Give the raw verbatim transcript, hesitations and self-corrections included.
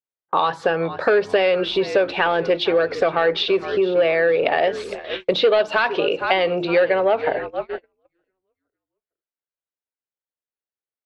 awesome person. She's so talented. She works so hard. She's hilarious. And she loves hockey. And you're going to love her.